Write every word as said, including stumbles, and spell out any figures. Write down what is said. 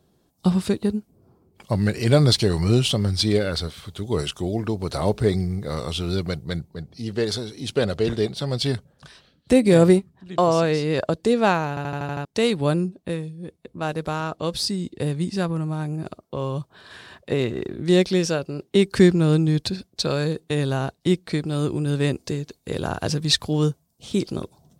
og forfølger den. Og men enderne skal jo mødes, som man siger, altså du går i skole, du er på dagpenge og, og så videre, men, men, men I, I spænder bæltet ind, som man siger. Det gør vi, og, øh, og det var day one, øh, var det bare opsige avisabonnement og øh, virkelig sådan, ikke købe noget nyt tøj, eller ikke købe noget unødvendigt, eller altså vi skruede helt ned.